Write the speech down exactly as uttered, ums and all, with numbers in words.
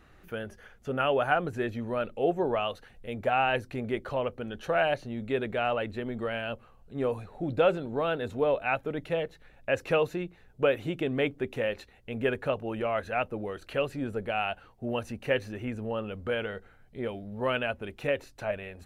So now what happens is you run over routes and guys can get caught up in the trash, and you get a guy like Jimmy Graham, you know, who doesn't run as well after the catch as Kelsey, but he can make the catch and get a couple of yards afterwards. Kelsey is a guy who once he catches it, he's one of the better, you know, run after the catch tight ends.